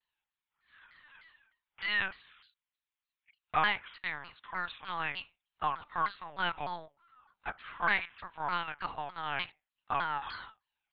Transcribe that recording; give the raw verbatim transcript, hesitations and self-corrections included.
Yes. I experienced personally, on a personal level, a train to Veronica all night. Uh,